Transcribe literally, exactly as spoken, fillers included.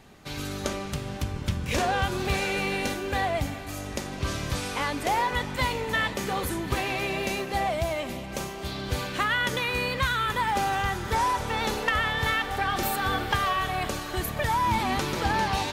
Commitment and everything that goes away there. I need honor and love in my life from somebody who's playing for